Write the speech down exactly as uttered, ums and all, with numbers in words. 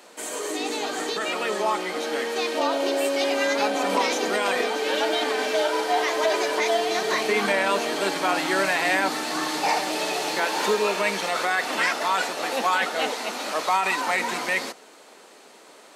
Prickly walking stick. Walking stick. Comes from Australia. What does it feel like? Female. She lives about a year and a half. She's got two little wings on her back. Can't possibly fly because her body's way too big.